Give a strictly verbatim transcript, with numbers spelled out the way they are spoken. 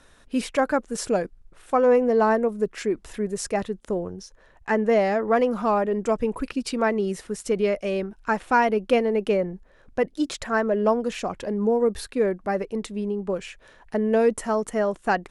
He struck up the slope, following the line of the troop through the scattered thorns, and there, running hard and dropping quickly to my knees for steadier aim, I fired again and again, but each time a longer shot and more obscured by the intervening bush, and no telltale thud